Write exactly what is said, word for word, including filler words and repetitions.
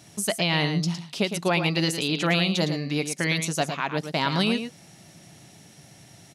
and kids going into this age range and the experiences I've had with families,